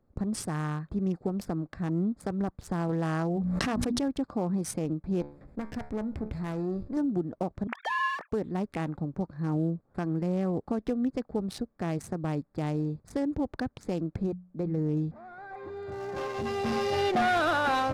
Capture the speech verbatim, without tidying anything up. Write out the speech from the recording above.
พรรษาที่มีความสำคัญสำหรับชาวลาวข้าพเจ้าจะขอให้แสงเพชรมาขับล้ำผู้ไทยเรื่องบุญออกพรรษาเปิดรายการของพวกเฮาฟังแล้วขอจงมีแต่ความสุขกายสบายใจเชิญพบกับแสงเพชรได้เลย